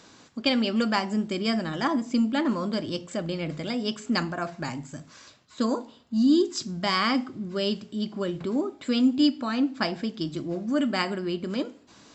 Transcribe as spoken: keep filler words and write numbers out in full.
Okay, நம்ம எவ்வளோ பேக்ஸ்ன்னு தெரியாதனால அது சிம்பிளாக நம்ம வந்து ஒரு எக்ஸ் அப்படின்னு எடுத்துக்கலாம். X number of packs. So each back wait equal to twenty point five five KG. ஒவ்வொரு பேக்கோட வெயிட்டுமே